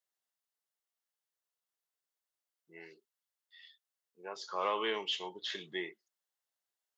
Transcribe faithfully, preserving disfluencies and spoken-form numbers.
إمم. جهاز كهربي ومش موجود في البيت.